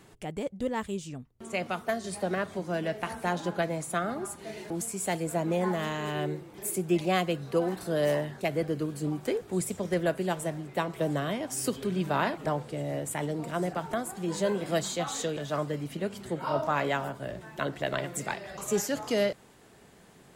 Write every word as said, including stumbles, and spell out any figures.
cadets de la région. C'est important justement pour le partage de connaissances. Aussi, ça les amène à tisser des liens avec d'autres euh, cadets de d'autres unités. Aussi pour développer leurs habiletés en plein air, surtout l'hiver. Donc, euh, ça a une grande importance. Puis les jeunes, ils recherchent ce genre de défi-là qu'ils ne trouveront pas ailleurs euh, dans le plein air d'hiver. C'est sûr que